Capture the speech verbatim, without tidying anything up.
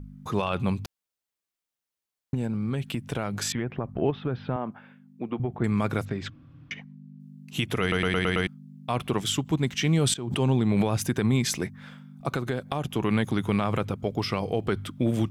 hladnom njen meki trag svjetla posve sam u dubokoj magratejskoj kući. Hitro je Arturov suputnik činio se utonulim u vlastite misli, a kad ga je Artur u nekoliko navrata pokušao opet uvući